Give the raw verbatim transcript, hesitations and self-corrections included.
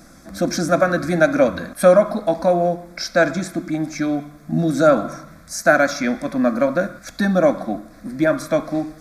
są przyznawane dwie nagrody. Co roku około czterdziestu pięciu muzeów stara się o tę nagrodę. W tym roku w Białymstoku